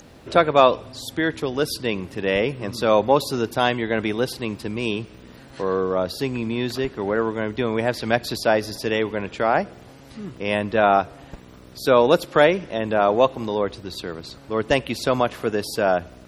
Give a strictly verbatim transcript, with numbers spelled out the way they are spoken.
We talk about spiritual listening today, and so most of the time you're going to be listening to me or uh, singing music or whatever we're going to be doing. We have some exercises today we're going to try. And uh, so let's pray and uh, welcome the Lord to the service. Lord, thank you so much for this uh,